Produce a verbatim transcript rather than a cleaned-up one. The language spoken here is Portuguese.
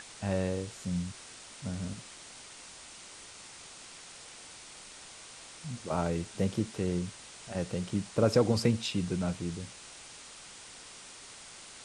É, sim. Aham. Vai, tem que ter. É, tem que trazer algum sentido na vida.